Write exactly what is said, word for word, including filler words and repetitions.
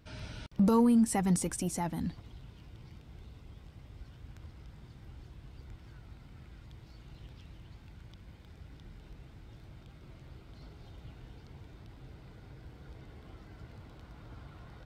Boeing seven sixty-seven.